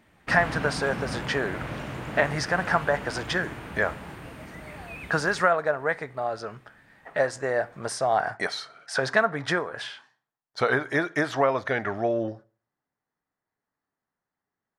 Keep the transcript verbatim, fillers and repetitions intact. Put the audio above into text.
came to this earth as a Jew, and he's going to come back as a Jew. Yeah. Because Israel are going to recognize him as their Messiah. Yes. So he's going to be Jewish. So Israel is going to rule